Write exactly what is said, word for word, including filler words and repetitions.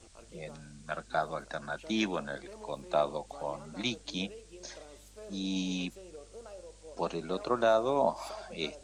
en mercado alternativo, en el contado con liqui. Y por el otro lado, este,